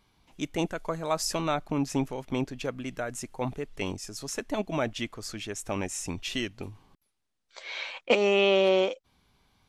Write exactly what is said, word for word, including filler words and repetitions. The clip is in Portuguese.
e tenta correlacionar com o desenvolvimento de habilidades e competências. Você tem alguma dica ou sugestão nesse sentido? É...